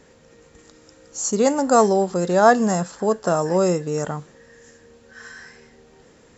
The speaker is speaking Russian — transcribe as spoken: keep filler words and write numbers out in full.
сиреноголовый реальное фото алоэ вера